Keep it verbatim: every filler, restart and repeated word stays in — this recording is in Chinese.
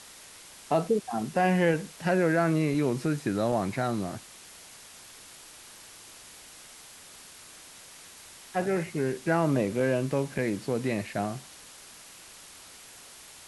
啊，对啊，但是他就让你有自己的网站嘛，他就是让每个人都可以做电商。